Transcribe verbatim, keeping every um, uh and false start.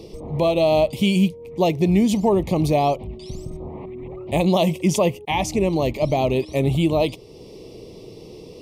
But, uh, he, he, like, the news reporter comes out and, like, is, like, asking him, like, about it, and he, like,